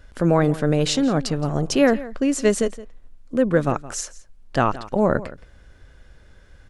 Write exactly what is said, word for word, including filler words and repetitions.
For more information or to volunteer, please visit LibriVox dot org.